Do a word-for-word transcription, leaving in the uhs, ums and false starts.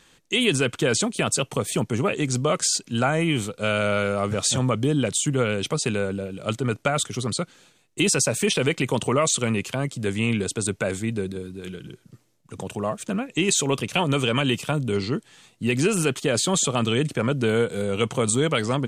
Et il y a des applications qui en tirent profit. On peut jouer à Xbox Live euh, en version mobile là-dessus. Là, je pense que c'est le, le, le Ultimate Pass, quelque chose comme ça. Et ça s'affiche avec les contrôleurs sur un écran qui devient l'espèce de pavé de, de, de, de, de le contrôleur, finalement. Et sur l'autre écran, on a vraiment l'écran de jeu. Il existe des applications sur Android qui permettent de euh, reproduire, par exemple,